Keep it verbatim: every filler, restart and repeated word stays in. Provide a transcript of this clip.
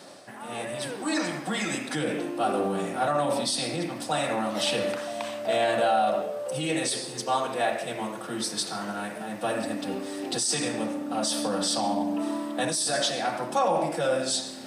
And he's really, really good, by the way. I don't know if you've seen him. He's been playing around the ship. And uh, he and his, his mom and dad came on the cruise this time, and I, I invited him to, to sit in with us for a song. And this is actually apropos because